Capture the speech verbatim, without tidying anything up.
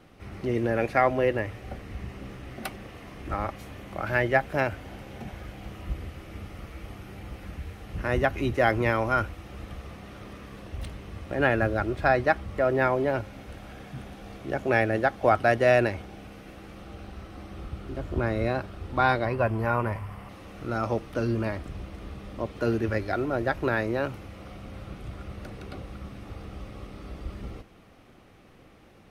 Nhìn này đằng sau bên này. Đó, có hai jack ha. Hai jack y chang nhau ha. Cái này là gắn sai jack cho nhau nhá. Jack này là jack quạt laser này. Jack này á, ba cái gần nhau này là hộp từ này. Hộp từ thì phải gắn vào jack này nhá.